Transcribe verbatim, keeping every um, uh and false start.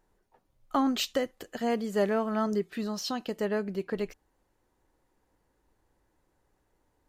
Hornstedt réalise alors l'un des plus anciens catalogues des collections.